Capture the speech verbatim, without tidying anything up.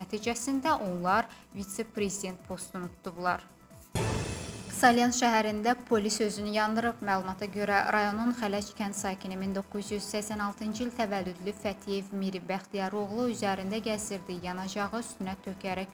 Nəticəsində onlar vitse-prezident postunu tutublar. Salyan şəhərində polis özünü yandırıb. Məlumata görə rayonun Xələc kənd sakini min doqquz yüz səksən altıncı il təvəllüdlü Fətiyev Miri Bəxtiyaroğlu üzərində gəzdirdiyi yanacağı üstünə tökərək